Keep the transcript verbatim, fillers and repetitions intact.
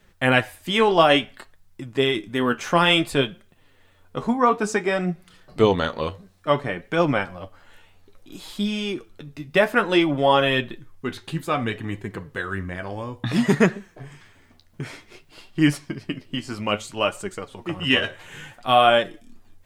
And I feel like they they were trying to... Who wrote this again? Bill Mantlo. Okay, Bill Mantlo. He definitely wanted... Which keeps on making me think of Barry Manilow. he's he's as much less successful comic book. Yeah. Uh,